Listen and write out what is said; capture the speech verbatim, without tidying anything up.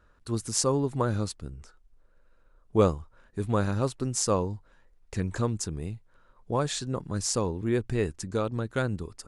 'Twas the soul of my husband. Well, if my husband's soul can come to me, why should not my soul reappear to guard my granddaughter?